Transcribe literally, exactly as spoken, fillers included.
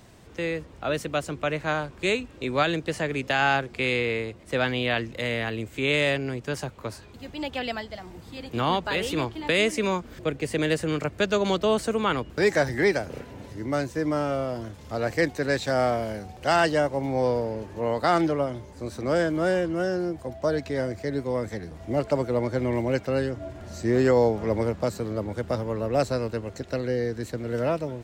A veces pasan parejas gay, igual empieza a gritar que se van a ir al, eh, al infierno y todas esas cosas. ¿Y qué opina que hable mal de las mujeres? No, pésimo, pésimo, porque se merecen un respeto como todo ser humano. Rica, grita. Y más encima a la gente le echa talla como provocándola. Entonces no es, no es, no es compadre que evangélico o evangélico. Mal está porque la mujer no lo molesta a ellos. Si ellos, la mujer pasa, la mujer pasa por la plaza, no tiene por qué estarle diciéndole garato.